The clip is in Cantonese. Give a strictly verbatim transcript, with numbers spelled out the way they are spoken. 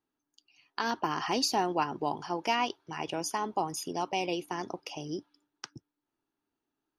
亞爸喺上環皇后街買左三磅士多啤梨返屋企